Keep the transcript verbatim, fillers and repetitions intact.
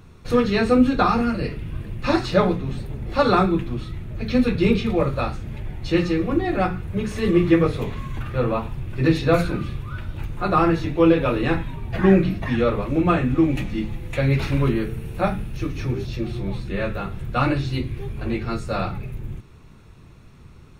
所以some to Darare. Tachaudus, Talangutus, I can't genki wardas. Cheche, whenever mix a migibaso, Yorba, the Shidasums. And honestly, collegalia, Lungi, Yorba, Muma and Lungi, Kangichingo, Ta, Chuchu, Chimsums, the other, Danashi, and Nikansa.